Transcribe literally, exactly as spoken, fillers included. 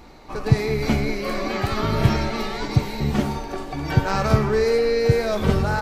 Today, not a ray of light.